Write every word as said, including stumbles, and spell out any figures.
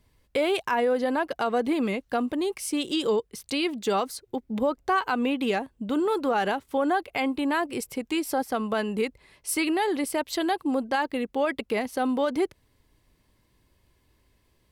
एहि आयोजनक अवधिमे कम्पनीक सीईओ स्टीव जॉब्स उपभोक्ता आ मीडिया दुनू द्वारा फोनक एंटीनाक स्थितिसँ सम्बन्धित सिग्नल रिसेप्शनक मुद्दाक रिपोर्टकेँ सम्बोधित